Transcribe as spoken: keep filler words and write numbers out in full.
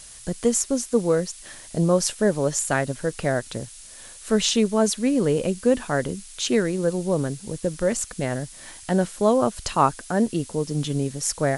But this was the worst and most frivolous side of her character, for she was really a good-hearted, cheery little woman with a brisk manner and a flow of talk unequalled in Geneva Square.